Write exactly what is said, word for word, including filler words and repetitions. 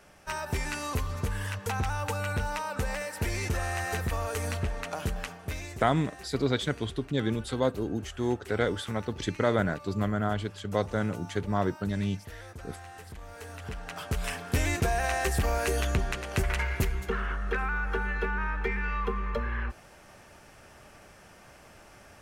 Tam se to začne postupně vynucovat u účtů, které už jsou na to připravené. To znamená, že třeba ten účet má vyplněný